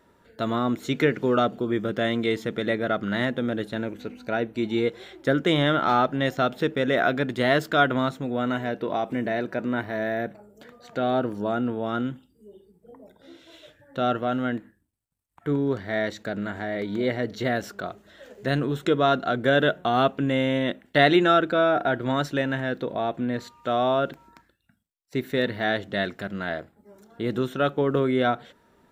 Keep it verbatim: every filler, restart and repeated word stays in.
तमाम secret code आपको भी बताएंगे। इससे पहले अगर आप नए हैं तो मेरे चैनल को सब्सक्राइब कीजिए। चलते हैं, आपने सबसे पहले अगर जायज़ का एडवांस मंगवाना है तो आपने डायल करना है star one one star one one two hash करना है, ये है जायज़ का। देन उसके बाद अगर आपने टेलीनॉर का एडवांस लेना है तो आपने स्टार सिफर हैश डायल करना है, ये दूसरा कोड हो गया।